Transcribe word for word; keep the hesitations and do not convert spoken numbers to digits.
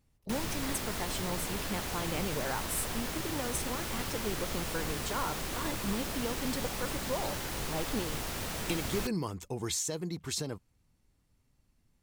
LinkedIn has professionals you can't find anywhere else, including those who aren't actively looking for a new job, but might be open to the perfect role, like me. In a given month, over seventy percent of